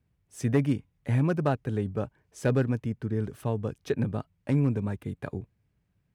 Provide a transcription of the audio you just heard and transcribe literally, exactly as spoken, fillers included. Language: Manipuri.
ꯁꯤꯗꯒꯤ ꯑꯍꯃꯦꯗꯕꯥꯗꯇ ꯂꯩꯕ ꯁꯕꯔꯃꯇꯤ ꯇꯨꯔꯦꯜ ꯐꯥꯎꯕ ꯆꯠꯅꯕ ꯑꯩꯉꯣꯟꯗ ꯃꯥꯏꯀꯩ ꯇꯥꯛꯎ꯫